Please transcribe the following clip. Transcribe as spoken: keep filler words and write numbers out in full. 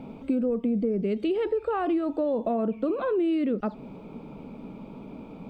की रोटी दे देती है भिखारियों को और तुम अमीर